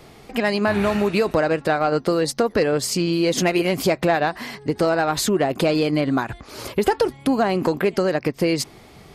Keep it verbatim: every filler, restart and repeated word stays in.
Que el animal no murió por haber tragado todo esto, pero sí es una evidencia clara de toda la basura que hay en el mar. Esta tortuga en concreto de la que ustedes